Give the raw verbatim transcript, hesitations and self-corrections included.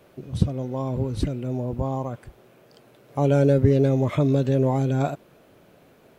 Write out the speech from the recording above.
وصلى الله وسلم وبارك على نبينا محمد وعلى